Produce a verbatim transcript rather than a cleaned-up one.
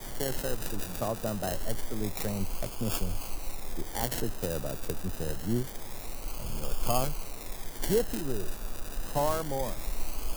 care services is all done by expertly trained technicians who actually care about taking care of you and your car. Jiffy Lube, car more.